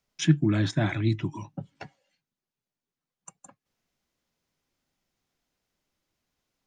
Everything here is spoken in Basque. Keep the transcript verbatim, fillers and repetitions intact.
sekula ez da argituko.